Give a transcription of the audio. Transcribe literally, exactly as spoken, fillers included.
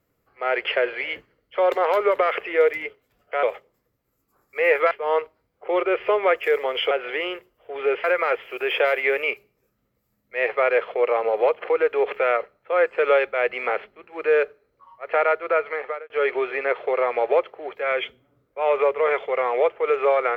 مرکزی، چهارمحال و بختیاری، قراه، مهوستان، کردستان و کرمانشاه، قزوین، خوزستان، مسعود شهریانی، محور خرم‌آباد، پل دختر. تا اطلاع بعدی مسدود بوده و تردد از محور جایگزین خرم‌آباد کوهدشت و آزادراه خرم‌آباد پل زال